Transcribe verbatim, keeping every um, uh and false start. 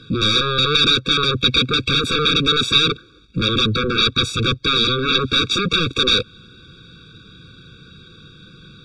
Ticket ಕೆಲಸ ಮಾಡಿದ್ದೀನಿ sir. ನನಗೆ ದುಡ್ಡು ವಾಪಸ್ ಸಿಗುತ್ತೆ ಇರೋ ಅಂತ ಚಿಂತೆ ಆಗ್ತದೆ.